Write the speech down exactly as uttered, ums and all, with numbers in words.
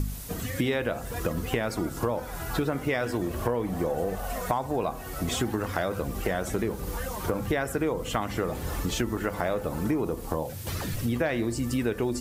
憋着等 P S 五 Pro， 就算 P S 五 Pro 有发布了，你是不是还要等 P S 六？ 等 P S 六 上市了，你是不是还要等六的 Pro？ 一代游戏机的周期